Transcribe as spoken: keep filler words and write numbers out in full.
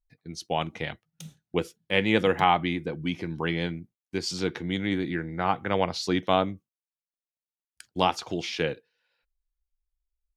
in Spawn Camp. With any other hobby that we can bring in, this is a community that you're not going to want to sleep on. Lots of cool shit.